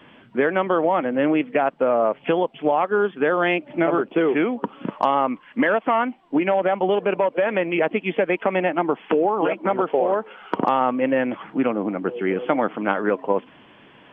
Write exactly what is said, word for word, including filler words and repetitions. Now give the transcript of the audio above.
They're number one. And then we've got the Phillips Loggers. They're ranked number, number two. two. Um, Marathon, we know them a little bit about them. And I think you said they come in at number four, yep, ranked number, number four. four. Um, and then we don't know who number three is, somewhere from not real close.